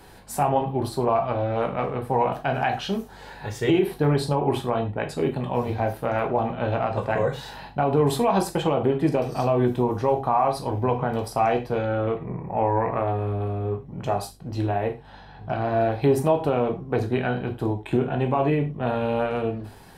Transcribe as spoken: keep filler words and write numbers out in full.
summon Ursula uh, for an action. I see. If there is no Ursula in play, so you can only have uh, one uh, at a time. Of course. Now the Ursula has special abilities that allow you to draw cards or block line of sight uh, or uh, just delay. Uh, he is not uh, basically uh, to kill anybody. Uh,